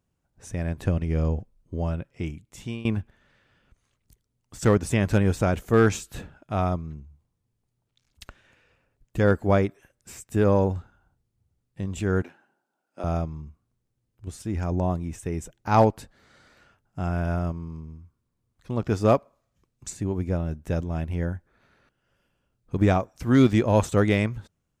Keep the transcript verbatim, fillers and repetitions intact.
San Antonio one eighteen. Start with the San Antonio side first. Um, Derek White still injured. Um, we'll see how long he stays out. Um, can look this up. See what we got on a deadline here. He'll be out through the All-Star game.